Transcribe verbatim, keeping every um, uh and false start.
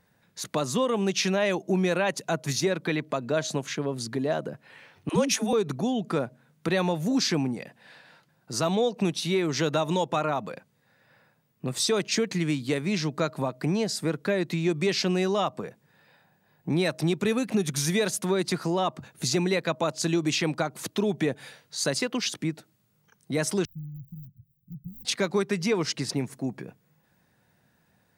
С позором начинаю умирать от в зеркале погаснувшего взгляда. Ночь воет гулко прямо в уши мне. Замолкнуть ей уже давно пора бы. Но все отчетливее я вижу, как в окне сверкают ее бешеные лапы. Нет, не привыкнуть к зверству этих лап, в земле копаться любящим, как в трупе. Сосед уж спит. Я слышу какой-то девушки с ним вкупе.